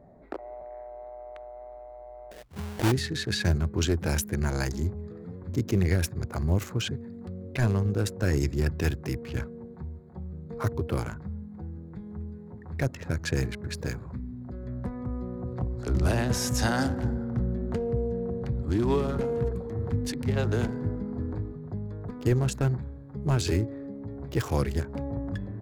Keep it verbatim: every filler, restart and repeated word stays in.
Κλείσει σε σένα που ζητάς την αλλαγή και κυνηγάς τη μεταμόρφωση κάνοντας τα ίδια τερτύπια. Άκου τώρα. Κάτι θα ξέρεις, πιστεύω. The last time we were together. Και ήμασταν μαζί και χώρια